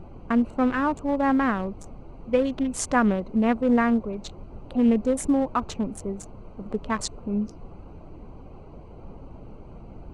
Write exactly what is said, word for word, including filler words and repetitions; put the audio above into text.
and from out all their mouths, vaguely stammered in every language, came the dismal utterances of the Cascoons.